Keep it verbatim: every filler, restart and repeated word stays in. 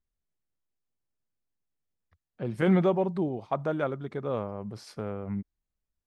الفيلم ده برضو حد قال لي عليه قبل كده، بس